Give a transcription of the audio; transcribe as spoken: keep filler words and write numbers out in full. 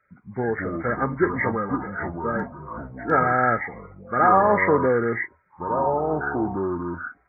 bullshit. Okay? I'm getting somewhere with this, right? You're an asshole. But I also noticed, but I also noticed